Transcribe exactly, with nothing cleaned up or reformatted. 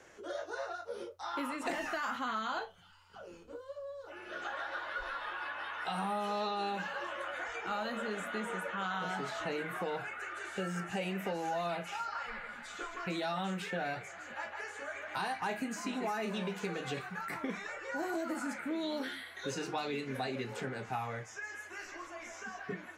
Is his head that hard? Uh, oh, this is this is hard. This is painful. This is painful to watch. Yamcha. I I can see why he became a joke. Oh, this is cruel. This is why we didn't invite you to the Tournament of Power.